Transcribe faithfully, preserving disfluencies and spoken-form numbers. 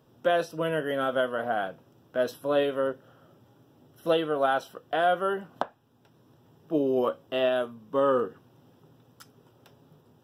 Best wintergreen I've ever had. Best flavor. Flavor lasts forever. Forever.